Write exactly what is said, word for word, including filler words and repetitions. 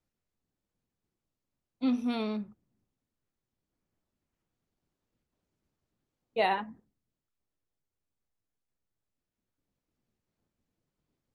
Hmm. Yeah.